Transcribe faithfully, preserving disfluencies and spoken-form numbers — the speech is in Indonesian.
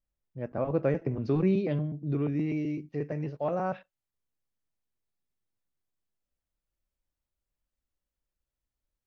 Nggak tahu, aku taunya Timun Suri yang dulu diceritain di sekolah.